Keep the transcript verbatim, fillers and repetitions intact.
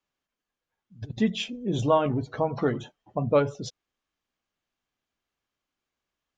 The ditch is lined with concrete on both the sides.